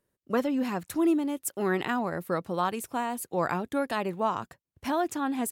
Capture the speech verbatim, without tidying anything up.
Whether you have twenty minutes or an hour for a Pilates class or outdoor guided walk, Peloton has